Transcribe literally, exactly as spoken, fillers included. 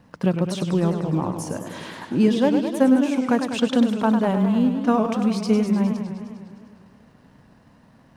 które potrzebują pomocy. Jeżeli chcemy szukać przyczyn w pandemii, to oczywiście jest naj